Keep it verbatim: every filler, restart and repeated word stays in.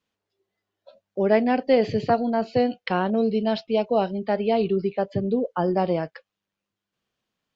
Orain arte ezezaguna zen Kaanul dinastiako agintaria irudikatzen du aldareak.